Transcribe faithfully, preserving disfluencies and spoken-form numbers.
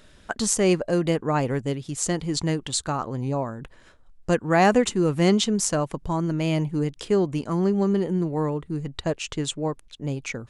not to save Odette Rider that he sent his note to Scotland Yard, but rather to avenge himself upon the man who had killed the only woman in the world who had touched his warped nature.